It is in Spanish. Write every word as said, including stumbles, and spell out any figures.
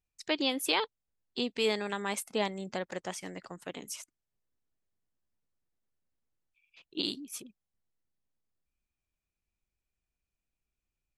experiencia y piden una maestría en interpretación de conferencias. Y sí,